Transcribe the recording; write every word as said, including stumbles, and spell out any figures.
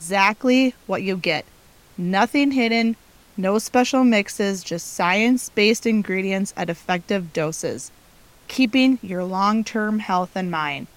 exactly what you get. Nothing hidden, no special mixes, just science-based ingredients at effective doses, keeping your long-term health in mind.